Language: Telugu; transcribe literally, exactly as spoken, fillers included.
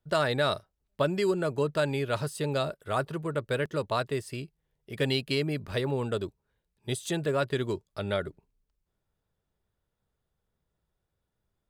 ఆయన పంది ఉన్న గోతాన్ని రహస్యంగా రాత్రిపూట పెరట్లో పాతేసి, ఇక నీకేమీ భయము ఉండదు, నిశ్చింతగా తిరుగు అన్నాడు.